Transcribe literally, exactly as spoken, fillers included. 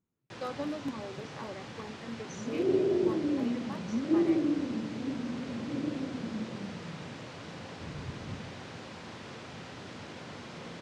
Todos los modelos ahora cuentan de serie con airbags para el niño.